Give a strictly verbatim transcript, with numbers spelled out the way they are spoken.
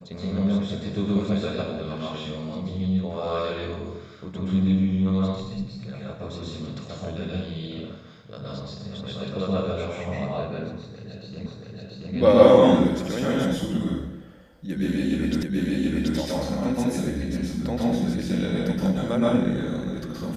C'était tout comme ça, de marcher en dix minutes pour aller au tout début. Non, c'était pas possible de trop de la vie. C'était pas ça, je change, c'était bah non, c'était rien, surtout il y avait il y avait tout le temps sympathique, avec des tout le temps, c'était en train de mal, et